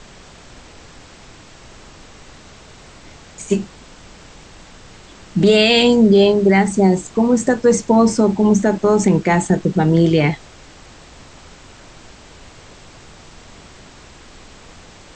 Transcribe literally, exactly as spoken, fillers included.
Sí, bien, bien, gracias. ¿Cómo está tu esposo? ¿Cómo está todos en casa, tu familia?